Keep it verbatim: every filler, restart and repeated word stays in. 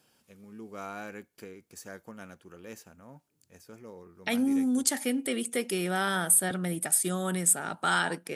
en un lugar que, que sea con la naturaleza, ¿no? Eso es lo, lo Hay más directo. mucha gente, viste, que va a hacer meditaciones a parques